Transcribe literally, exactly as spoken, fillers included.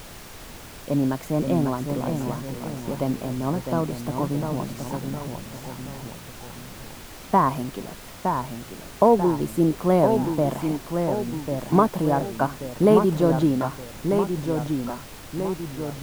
Enimmäkseen englantilaisia, joten emme ole taudista kovin huolissamme. Päähenkilöt. Päähenkilöt. Ogilvy Sinclairin perhe. Matriarkka Lady Georgina. Lady Georgina. Lady Georgina.